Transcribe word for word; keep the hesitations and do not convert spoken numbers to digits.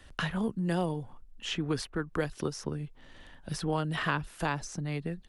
"I don't know," she whispered breathlessly, as one half fascinated,